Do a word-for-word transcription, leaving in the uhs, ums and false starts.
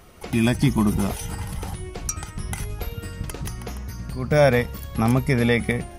ഇളക്കി കൊടുക്കുക. കൂട്ടുകാരെ, നമുക്കിതിലേക്ക്